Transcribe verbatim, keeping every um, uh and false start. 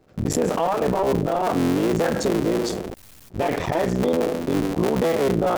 This is all about the major changes that has been included in the